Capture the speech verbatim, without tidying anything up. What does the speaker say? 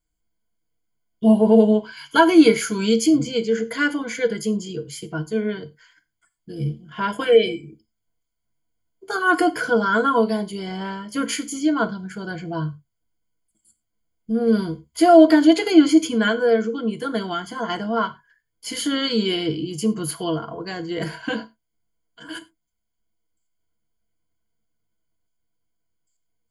哦，那个也属于竞技，就是开放式的竞技游戏吧，就是对，还会那个可难了，我感觉就吃鸡嘛，他们说的是吧？嗯，就我感觉这个游戏挺难的，如果你都能玩下来的话，其实也已经不错了，我感觉。